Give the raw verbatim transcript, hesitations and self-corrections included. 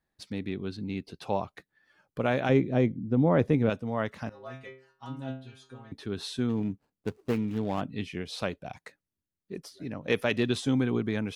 maybe it was a need to talk. But I, I, I the more I think about it, the more I kind of like it. I'm not just going to assume the thing you want is your site back. It's, you know, if I did assume it, it would be under